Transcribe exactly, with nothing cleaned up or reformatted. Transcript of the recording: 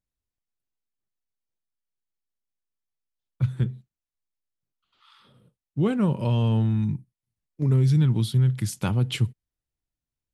Bueno, um, una vez en el bus en el que estaba chocando,